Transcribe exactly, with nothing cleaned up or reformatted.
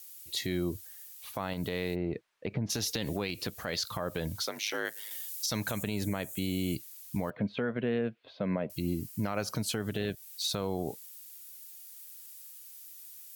to find a, a consistent way to price carbon? Because I'm sure some companies might be more conservative, some might be not as conservative. So